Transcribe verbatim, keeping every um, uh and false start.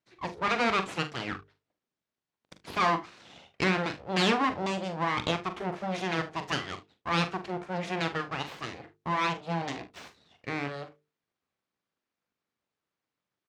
what did I say there? So, um, now maybe we're at the conclusion of the day, or at the conclusion of a lesson, or a unit. Um,